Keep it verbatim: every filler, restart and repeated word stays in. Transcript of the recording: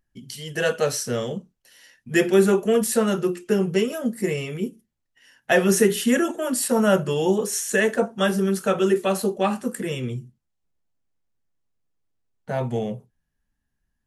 de hidratação. Depois é o condicionador, que também é um creme. Aí você tira o condicionador, seca mais ou menos o cabelo e passa o quarto creme. Tá bom.